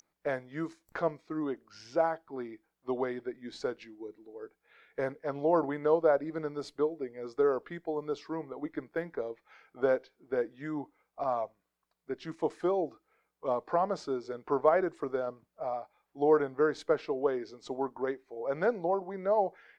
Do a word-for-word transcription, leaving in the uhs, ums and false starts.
And you've come through exactly the way that you said you would, Lord. And, and Lord, we know that even in this building, as there are people in this room that we can think of that that you um, that you fulfilled uh, promises and provided for them, uh, Lord, in very special ways. And so we're grateful. And then, Lord, we know